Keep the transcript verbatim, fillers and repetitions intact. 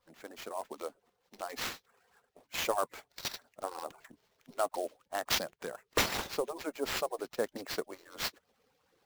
and finish it off with a nice, sharp uh, knuckle accent there. So those are just some of the techniques that we use